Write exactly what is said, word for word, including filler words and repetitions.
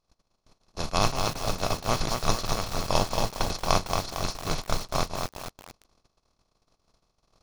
Der Bahnhof an der am häufigsten anzutreffenden Bauform des Bahnhofs ist Durchgangsbahnhof.